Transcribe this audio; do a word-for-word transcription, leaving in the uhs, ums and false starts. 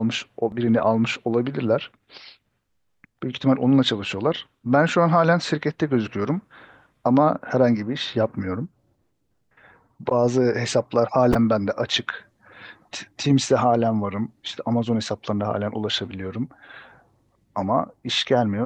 almış, o birini almış olabilirler. Büyük ihtimal onunla çalışıyorlar. Ben şu an halen şirkette gözüküyorum ama herhangi bir iş yapmıyorum. Bazı hesaplar halen bende açık. T- Teams'te halen varım. İşte Amazon hesaplarına halen ulaşabiliyorum. Ama iş gelmiyor.